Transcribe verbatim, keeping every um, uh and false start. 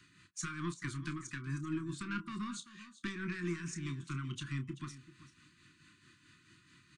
Sabemos que son temas que a veces no le gustan a todos, pero en realidad sí le gustan a mucha gente, pues